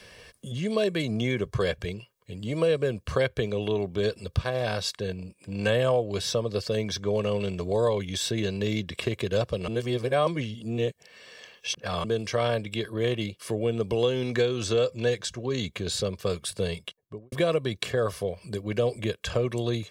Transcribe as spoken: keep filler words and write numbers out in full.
You may be new to prepping, and you may have been prepping a little bit in the past, and now with some of the things going on in the world, you see a need to kick it up. And I've been trying to get ready for when the balloon goes up next week, as some folks think. But we've got to be careful that we don't get totally